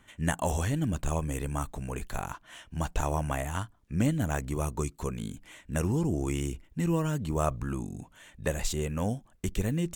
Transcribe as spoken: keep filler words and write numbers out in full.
na oho hena matawa merĩ ma kũmũrĩka. Matawa maya mena rangi wa ngoikoni na ruo rũĩ nĩ rwa rangi wa blue. Ndaraca ĩno ĩkĩranĩtio